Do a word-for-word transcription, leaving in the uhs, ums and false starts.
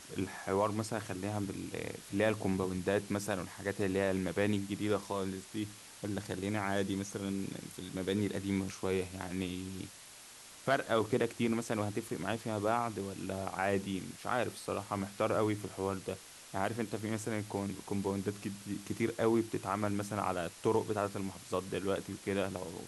الحوار مثلا خليها بال... في اللي هي الكومباوندات مثلا، والحاجات اللي هي المباني الجديدة خالص دي، ولا خلينا عادي مثلا في المباني القديمة شوية يعني؟ فرق او كده كتير مثلا وهتفرق معايا فيما بعد، ولا عادي؟ مش عارف الصراحة، محتار قوي في الحوار ده. يعني عارف انت في مثلا كون- كومباوندات كت- كتير قوي بتتعمل مثلا على الطرق بتاعة المحافظات دلوقتي وكده، لو